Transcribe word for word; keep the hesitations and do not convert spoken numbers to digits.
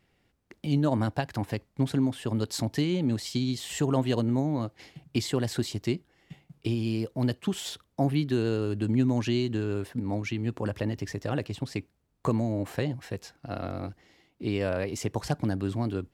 énorme impact, en fait, non seulement sur notre santé, mais aussi sur l'environnement et sur la société. Et on a tous envie de, de mieux manger, de manger mieux pour la planète, et cetera. La question, c'est comment on fait, en fait. Euh, et, euh, et c'est pour ça qu'on a besoin de